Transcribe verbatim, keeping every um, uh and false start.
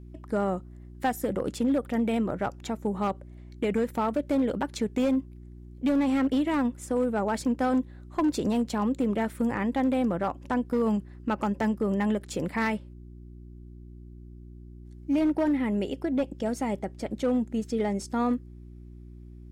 năm G và sửa đổi chiến lược răn đe mở rộng cho phù hợp để đối phó với tên lửa Bắc Triều Tiên. Điều này hàm ý rằng Seoul và Washington không chỉ nhanh chóng tìm ra phương án răn đe mở rộng tăng cường mà còn tăng cường năng lực triển khai. Liên quân Hàn Mỹ quyết định kéo dài tập trận chung Vigilant Storm.